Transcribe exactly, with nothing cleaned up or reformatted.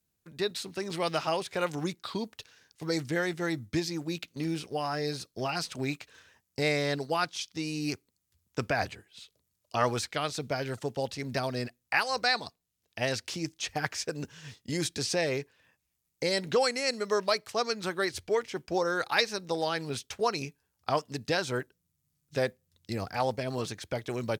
did some things around the house, kind of recouped from a very, very busy week news-wise last week, and watched the the Badgers, our Wisconsin Badger football team down in Alabama, as Keith Jackson used to say. And going in, remember Mike Clemens, a great sports reporter, I said the line was twenty out in the desert, that, you know, Alabama was expected to win by